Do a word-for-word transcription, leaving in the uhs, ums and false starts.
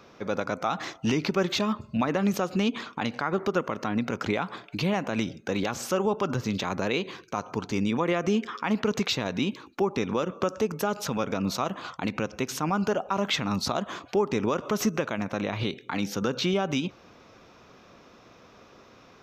बदकता लेखी परीक्षा, मैदानी चाचणी आणि कागदपत्र पडताळणी प्रक्रिया घेण्यात आली। तर या सर्व पद्धतींच्या आधारे तात्पुरती निवड यादी आणि प्रतीक्षा यादी पोर्टलवर प्रत्येक जात संवर्गानुसार आणि प्रत्येक समांतर आरक्षणानुसार पोर्टलवर प्रसिद्ध करण्यात आली आहे आणि सदरची यादी